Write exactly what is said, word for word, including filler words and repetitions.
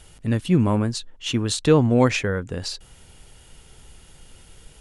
In a few moments, she was still more sure of this.